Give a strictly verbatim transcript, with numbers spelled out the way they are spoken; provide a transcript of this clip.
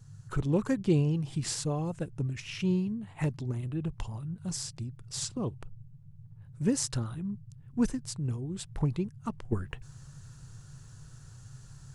could look again, he saw that the machine had landed upon a steep slope, this time with its nose pointing upward.